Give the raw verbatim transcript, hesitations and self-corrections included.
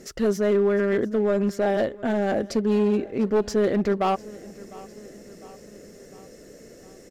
because they were the ones that uh, to be able to intervene